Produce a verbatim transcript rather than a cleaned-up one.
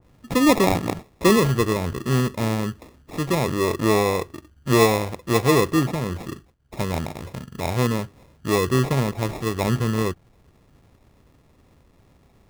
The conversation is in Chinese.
真的这样吗？真的是这个样子。嗯嗯，是这样，我我我我和我对象一起参加马拉松，然后呢，我对象呢他是完全没有